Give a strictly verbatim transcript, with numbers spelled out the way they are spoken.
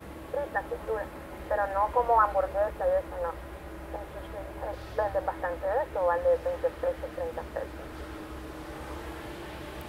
Sí, la fritura, pero no como hamburguesa y eso, no. Entonces eh, venden bastante de eso, vale veinte pesos, treinta pesos.